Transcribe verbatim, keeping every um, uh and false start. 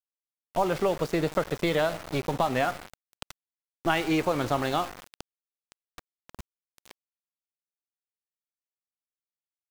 Alle slår på side førtifire i kompendiet. Nei, i formelsamlinga.